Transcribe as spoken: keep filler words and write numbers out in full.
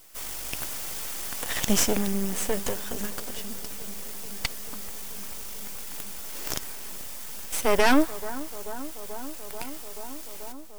תכלי שאני אנסה יותר חזק פשוט. בסדר?